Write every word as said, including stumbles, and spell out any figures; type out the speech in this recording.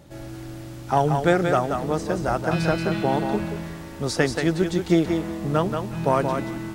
Há um perdão que você dá até um certo ponto, no sentido de que não pode